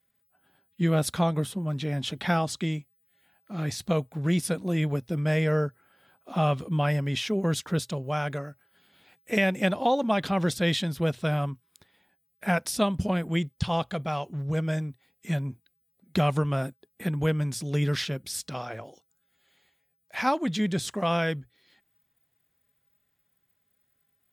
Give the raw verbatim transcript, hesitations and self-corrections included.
U S Congresswoman Jan Schakowsky. I spoke recently with the mayor of Miami Shores, Crystal Wager. And in all of my conversations with them, at some point we talk about women in government and women's leadership style. How would you describe